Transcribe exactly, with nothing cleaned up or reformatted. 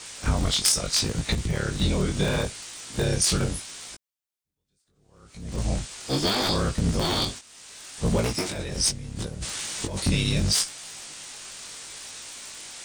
how much it sucks here compared, you know, the the sort of work and they go home, work and go home. But what do you think that is? I mean, the, well, Canadians.